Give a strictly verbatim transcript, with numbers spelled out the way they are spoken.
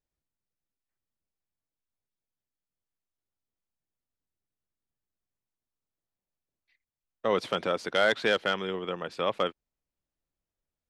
Oh, it's fantastic. I actually have family over there myself. I've